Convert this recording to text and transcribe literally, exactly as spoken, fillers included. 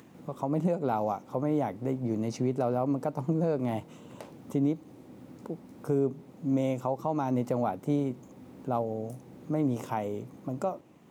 เพราะเขาไม่เลือกเราอ่ะเขาไม่อยากได้อยู่ในชีวิตเราแล้วมันก็ต้องเลิกไงทีนี้คือเมย์เขาเข้ามาในจังหวะที่เราไม่มีใครมันก็